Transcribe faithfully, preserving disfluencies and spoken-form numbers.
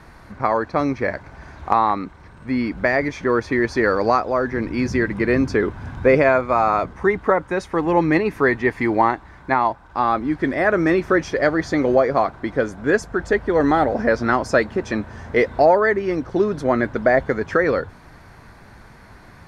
power tongue jack. Um, the baggage doors here, you see, are a lot larger and easier to get into. They have uh, pre-prepped this for a little mini fridge if you want. Now, um, you can add a mini fridge to every single White Hawk because this particular model has an outside kitchen. It already includes one at the back of the trailer.